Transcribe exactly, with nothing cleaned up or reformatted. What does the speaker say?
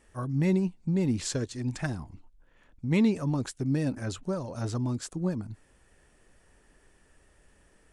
are many, many such in town, many amongst the men as well as amongst the women.